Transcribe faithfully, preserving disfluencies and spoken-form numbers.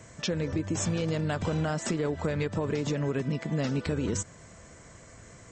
Čelnik biti smijenjen nakon nasilja u kojem je povrijeđen urednik Dnevnika Vijesti.